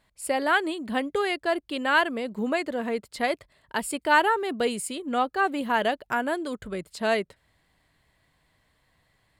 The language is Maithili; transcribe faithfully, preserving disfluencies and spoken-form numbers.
सैलानी घण्टो एकर किनारमे घुमैत रहैत छथि आ शिकारामे बैसि नौका विहारक आनन्द उठबैत छथि।